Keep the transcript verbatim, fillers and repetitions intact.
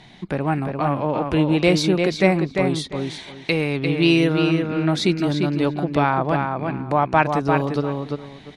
pero bueno, pero bueno o, o, o privilexio que ten, pois, pois eh, vivir no sitio en onde ocupa, bueno, boa parte do, do, do